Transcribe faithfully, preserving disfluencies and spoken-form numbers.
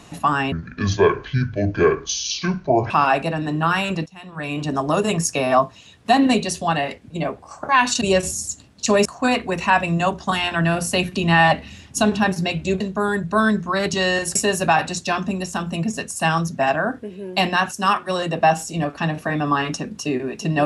find is that people get super high, get in the nine to ten range in the loathing scale. Then they just want to, you know, crash the choice, quit with having no plan or no safety net. Sometimes make do and burn, burn bridges. This is about just jumping to something because it sounds better. Mm-hmm. And that's not really the best, you know, kind of frame of mind to, to, to know